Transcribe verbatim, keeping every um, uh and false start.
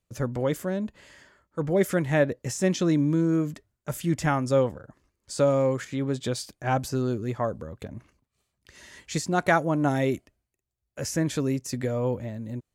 with her boyfriend. Her boyfriend had essentially moved a few towns over. So she was just absolutely heartbroken. She snuck out one night essentially to go and, and